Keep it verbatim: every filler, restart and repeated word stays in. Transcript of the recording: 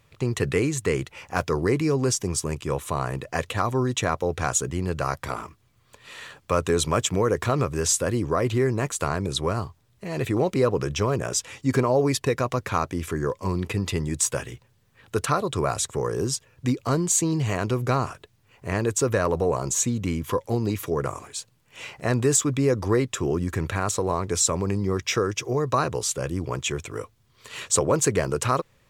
today's date at the radio listings link you'll find at calvary chapel pasadena dot com. But there's much more to come of this study right here next time as well. And if you won't be able to join us, you can always pick up a copy for your own continued study. The title to ask for is The Unseen Hand of God, and it's available on C D for only four dollars. And this would be a great tool you can pass along to someone in your church or Bible study once you're through. So once again, the title